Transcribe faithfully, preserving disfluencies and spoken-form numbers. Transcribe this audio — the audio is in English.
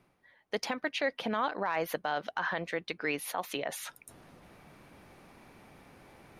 The temperature cannot rise above one hundred degrees Celsius.